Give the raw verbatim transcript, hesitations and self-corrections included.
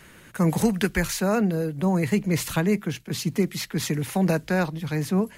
qu'un groupe de personnes, dont Éric Mestralet, que je peux citer puisque c'est le fondateur du réseau,